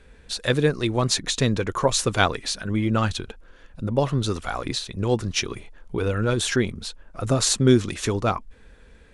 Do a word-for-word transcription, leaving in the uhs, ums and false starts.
evidently once extended across the valleys and reunited, and the bottoms of the valleys in northern Chile, where there are no streams, are thus smoothly filled up.